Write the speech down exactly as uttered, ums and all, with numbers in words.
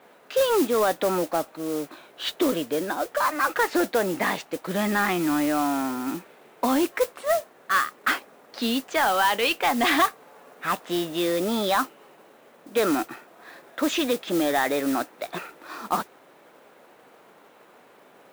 近所はともかく一人でなかなか外に出してくれないのよ。おいくつ？あ、聞いちゃ悪いかな。はちじゅうによ。でも年で決められるのってあ